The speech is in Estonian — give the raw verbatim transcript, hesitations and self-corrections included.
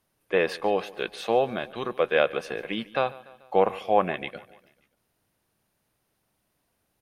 tees koostööd Soome turbateadlase Riita Korhoneniga.